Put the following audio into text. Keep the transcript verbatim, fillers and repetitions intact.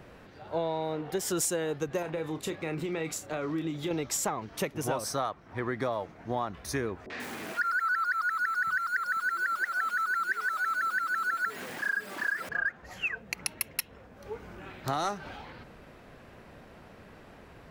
And this is uh, the Daredevil chicken. He makes a really unique sound. Check this What's out. What's up? Here we go. One, two. Huh?